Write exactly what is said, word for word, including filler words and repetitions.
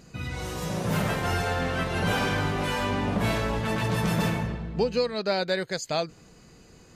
Buongiorno da Dario Castaldo.